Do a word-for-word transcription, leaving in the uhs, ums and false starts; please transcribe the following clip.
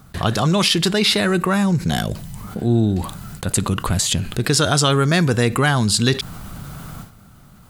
I, I'm not sure. Do they share a ground now? Ooh, that's a good question. Because as I remember, their grounds literally...